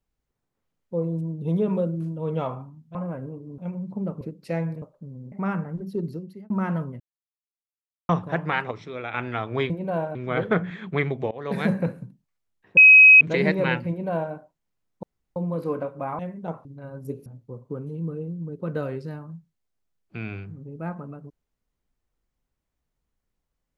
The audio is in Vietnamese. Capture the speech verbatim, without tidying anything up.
Hồi hình như mình hồi nhỏ là em cũng không đọc truyện tranh, đọc man, anh biết Duyên Dũng sĩ man không nhỉ? Ờ, Hết Có. Man hồi xưa là anh là nguyên Hình như là đấy, nguyên một bộ luôn á. đấy Chị hình Hết như là Man. hình như là hôm vừa rồi đọc báo em cũng đọc là dịch của cuốn ấy mới mới qua đời hay sao ấy. Ừ. Với bác mà bác